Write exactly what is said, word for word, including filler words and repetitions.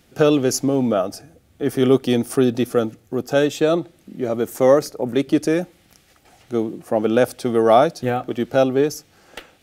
pelvis movement. If you look in three different rotation, you have a first obliquity, go from the left to the right yeah. with your pelvis.